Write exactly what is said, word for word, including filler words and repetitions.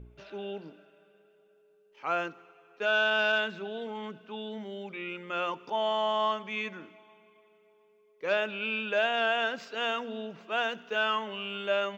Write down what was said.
حتى زرتم المقابر كلا سوف تعلمون